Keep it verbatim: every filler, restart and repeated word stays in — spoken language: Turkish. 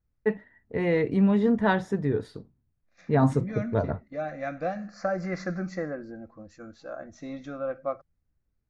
e, imajın tersi diyorsun Bilmiyorum ki. yansıttıklara. Yani, yani ben sadece yaşadığım şeyler üzerine konuşuyorum. Mesela hani seyirci olarak bak.